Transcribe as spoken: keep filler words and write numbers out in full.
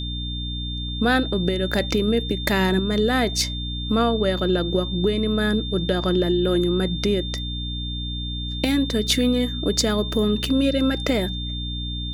Man obedo ka timme pi kare malac ma oweko lagwok gweni man odoko lalonyo madit ento cwinye ocako pong ki mirima matek.